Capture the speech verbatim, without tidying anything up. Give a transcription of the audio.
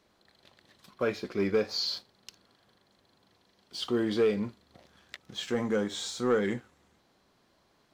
basically this screws in, the string goes through